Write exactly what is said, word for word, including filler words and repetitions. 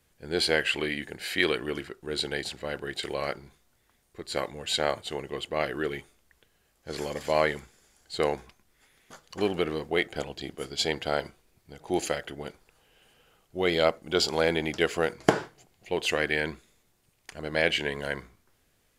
And this actually, you can feel it really resonates and vibrates a lot and puts out more sound. So when it goes by, it really has a lot of volume. So a little bit of a weight penalty, but at the same time, the cool factor went way up. It doesn't land any different. Floats right in. I'm imagining I'm